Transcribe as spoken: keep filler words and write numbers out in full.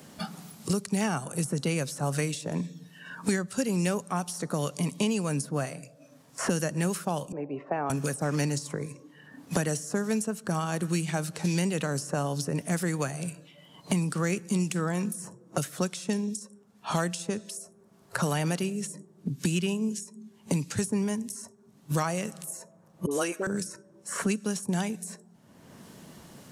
Look, now is the day of salvation. We are putting no obstacle in anyone's way, so that no fault may be found with our ministry. But as servants of God, we have commended ourselves in every way, in great endurance, afflictions, hardships, calamities, beatings, imprisonments, riots, labors, sleepless nights,